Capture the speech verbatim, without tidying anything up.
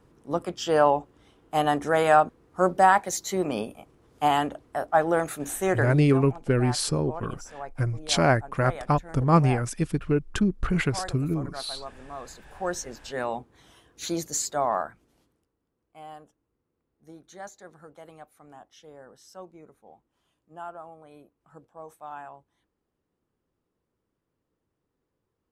look at Jill and Andrea. Her back is to me, and I learned from theater. Nanny looked very sober, so and Jack grabbed up the money as if it were too precious to lose. I love the most, of course, is Jill. She's the star. And the gesture of her getting up from that chair was so beautiful. Not only her profile,